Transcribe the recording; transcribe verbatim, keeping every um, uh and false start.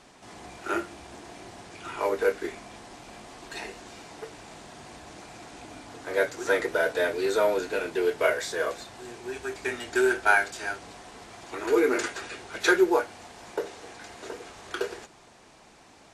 Huh? How would that be? Okay. I got to we think about that. We was always going to do it by ourselves. We, we were going to do it by ourselves. Well, now, wait a minute. I tell you what.